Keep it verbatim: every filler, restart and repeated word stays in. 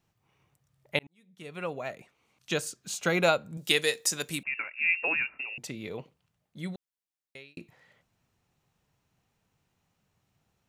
and you give it away. Just straight up give it to the people to you. You will